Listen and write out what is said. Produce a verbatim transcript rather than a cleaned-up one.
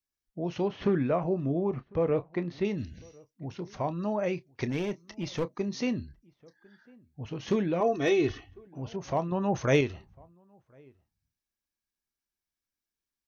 Och så sulla ho mor på röcken sin, och så fann ho ei knet i söcken sin. Och så sulla ho mer, och så fann ho no fler.